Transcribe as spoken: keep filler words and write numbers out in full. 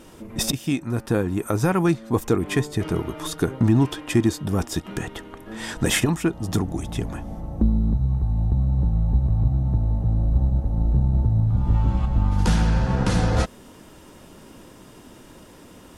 Стихи Натальи Азаровой во второй части этого выпуска, минут через двадцать пять. Начнем же с другой темы.